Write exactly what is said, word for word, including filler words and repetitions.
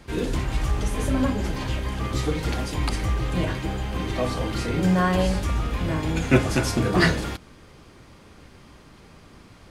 Das ist immer noch eine Tasche. Das ist wirklich die einzige Tasche? Ja. Ich darf es auch nicht sehen? Nein, nein. Was hast du denn gemacht?